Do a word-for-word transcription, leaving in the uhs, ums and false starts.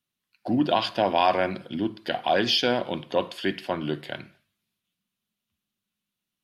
Gutachter waren Ludger Alscher und Gottfried von Lücken.